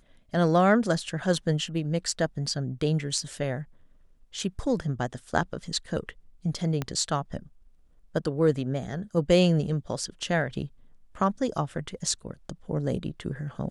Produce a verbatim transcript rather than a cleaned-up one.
and alarmed lest her husband should be mixed up in some dangerous affair, she pulled him by the flap of his coat, intending to stop him. But the worthy man, obeying the impulse of charity, promptly offered to escort the poor lady to her home.